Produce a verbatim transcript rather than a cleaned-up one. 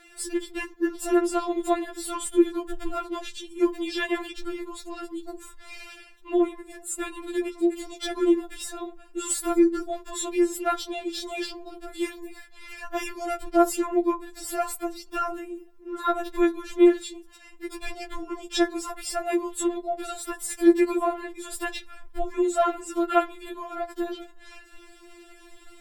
styczniowym celem zahamowania wzrostu jego popularności i obniżenia liczby jego zwolenników. Moim więc zdaniem, gdyby nikt niczego nie napisał, zostawiłby on po sobie znacznie liczniejszą grupę wiernych, a jego reputacja mogłaby wzrastać dalej, nawet po jego śmierci, gdyby nie było niczego zapisanego, co mogłoby zostać skrytykowane i zostać powiązane z wadami w jego charakterze.